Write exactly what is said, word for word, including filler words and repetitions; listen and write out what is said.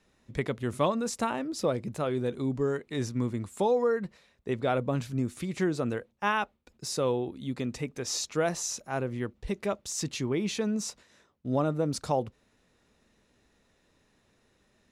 Pick up your phone this time, so I can tell you that Uber is moving forward. They've got a bunch of new features on their app, so you can take the stress out of your pickup situations. One of them's called